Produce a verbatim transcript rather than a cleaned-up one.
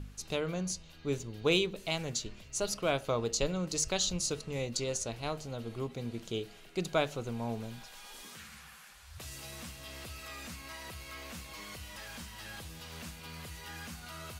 experiments with wave energy. Subscribe for our channel. Discussions of new ideas are held in our group in V K. Goodbye for the moment.